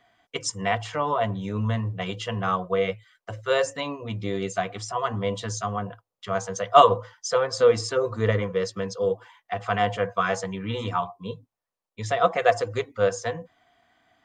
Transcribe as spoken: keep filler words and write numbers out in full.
it's natural and human nature now where the first thing we do is like, if someone mentions someone to us and say, oh, so-and-so is so good at investments or at financial advice and you really helped me, you say, okay, that's a good person.